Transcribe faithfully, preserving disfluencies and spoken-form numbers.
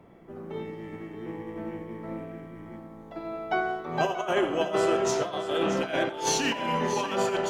I was a child and she was a